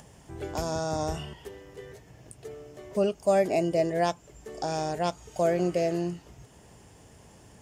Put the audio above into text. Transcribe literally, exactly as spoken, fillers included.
uh, whole corn and then rock uh, rock corn din.